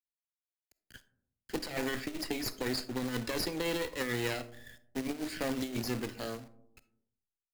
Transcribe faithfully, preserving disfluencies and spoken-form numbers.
Photography takes place within a designated area removed from the exhibit hall.